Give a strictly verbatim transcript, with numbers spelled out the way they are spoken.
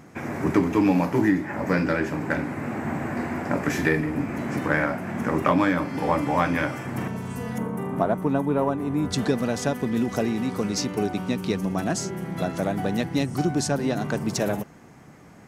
betul-betul mematuhi apa yang telah disampaikan Presiden ini, supaya terutama yang bawahan-bawahannya. Para purnawirawan ini juga merasa pemilu kali ini kondisi politiknya kian memanas lantaran banyaknya guru besar yang angkat bicara